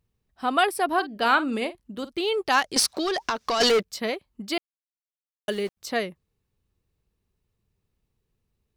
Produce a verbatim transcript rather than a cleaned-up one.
हमरसभक गाममे दू तीनटा इस्कूल आ कॉलेज छै जे कॉलेज छै।